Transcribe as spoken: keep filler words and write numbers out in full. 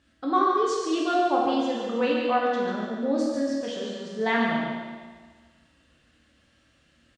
Among these fever copies of the great original, the most suspicious was Lambert.